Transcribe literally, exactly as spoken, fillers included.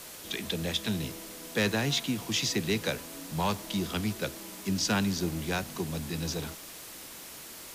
तो इंटरनेशनल ने पैदाइश की खुशी से लेकर मौत की गमी तक इंसानी ज़रूरियात को मद्देनज़र